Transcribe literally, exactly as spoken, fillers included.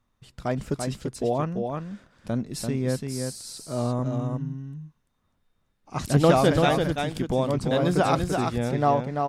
dreiundvierzig geboren. geboren. Dann ist dann sie jetzt, jetzt ähm, achtzig Jahre neunzehnhundertdreiundvierzig geboren. Dann ist sie achtzig, ja. Genau, genau.